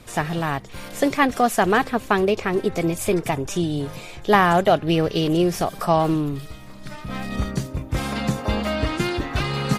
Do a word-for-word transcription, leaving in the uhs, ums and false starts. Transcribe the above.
สหรัฐซึ่งท่านก็สามารถรับฟังได้ทั้งอินเทอร์เน็ตเช่นกันที่ ลาว ดอท วี โอ เอ นิวส์ ดอท คอม